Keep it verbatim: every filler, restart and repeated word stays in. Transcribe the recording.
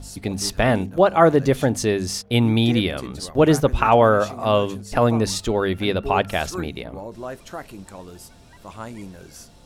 you can spend. What are the differences in mediums? What is the power of telling this story via the podcast medium? Wildlife tracking collars for hyenas.